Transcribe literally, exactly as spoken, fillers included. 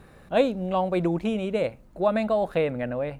เอ้ยมึงลองไปดูที่นี้เด็กกูว่าแม่งก็โอเคเหมือนกันนะเว้ย